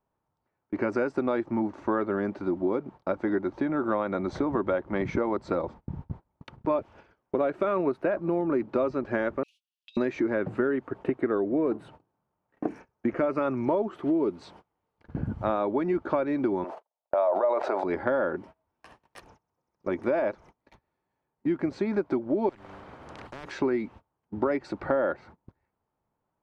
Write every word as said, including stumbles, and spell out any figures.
because as the knife moved further into the wood, I figured the thinner grind on the silverback may show itself. But what I found was that normally doesn't happen unless you have very particular woods, because on most woods, uh, when you cut into them uh, relatively hard, like that, you can see that the wood actually breaks apart.